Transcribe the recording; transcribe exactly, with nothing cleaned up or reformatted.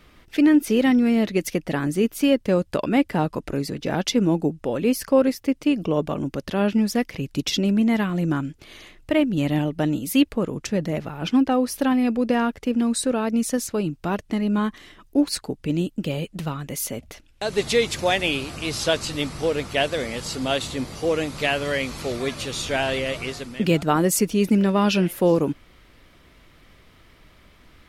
financiranju energetske tranzicije te o tome kako proizvođači mogu bolje iskoristiti globalnu potražnju za kritičnim mineralima. Premijer Albanizi poručuje da je važno da Australija bude aktivna u suradnji sa svojim partnerima u skupini G dvadeset. The G twenty is such an important gathering. It's the most important gathering for which Australia is a member. G dvadeset je iznimno važan forum